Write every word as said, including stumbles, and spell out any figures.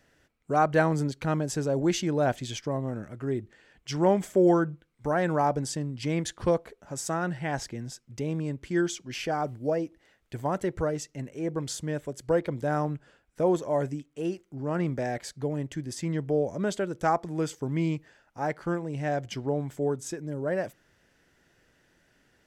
Rob Downs in his comment says, I wish he left. He's a strong owner. Agreed. Jerome Ford, Brian Robinson, James Cook, Hassan Haskins, Damian Pierce, Rashad White, Devontae Price, and Abram Smith. Let's break them down. Those are the eight running backs going to the Senior Bowl. I'm going to start at the top of the list for me. I currently have Jerome Ford sitting there right at